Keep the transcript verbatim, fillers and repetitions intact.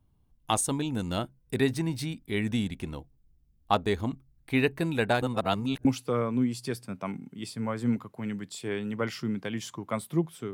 അസമിൽ നിന്ന് രജനിജി എഴുതിയിരിക്കുന്നു, അദ്ദേഹം കിഴക്കൻ ലഡാക്ക് റണ്ണിൽ Потому что, ну, естественно, там, если мы возьмем какую-нибудь небольшую металлическую конструкцию,